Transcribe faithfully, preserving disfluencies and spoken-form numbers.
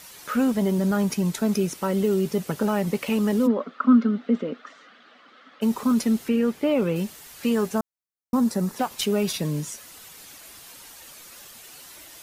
proven in the nineteen twenties by Louis de Broglie, and became a law of quantum physics. In quantum field theory, fields are quantum fluctuations.